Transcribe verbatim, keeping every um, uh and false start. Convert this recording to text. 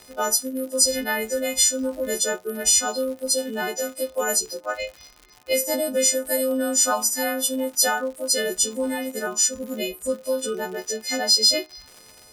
রাজধানী উপজেলা নারীদের এক শূন্য গোলে চট্টগ্রাম সদর উপজেলা নারী দলকে পরাজিত করে। স্থানীয় বেসরকারি উন্নয়ন সংস্থার আয়োজনে চার উপজেলার যুব নারীদের অংশগ্রহণে ফুটবল টুর্নামেন্টের খেলা শেষে